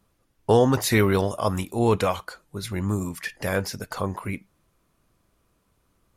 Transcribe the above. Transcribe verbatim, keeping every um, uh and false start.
All material on the ore dock was removed down to the concrete.